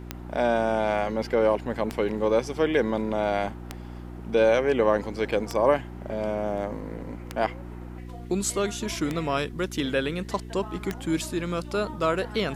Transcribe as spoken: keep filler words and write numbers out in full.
Eh, vi skal gjøre alt vi kan for å unngå det selvfølgelig, men eh, det vil jo være en konsekvens av det. Eh, ja. Onsdag tjuesjuende mai ble tildelingen tatt opp i kulturstyremøtet, der det enstemmig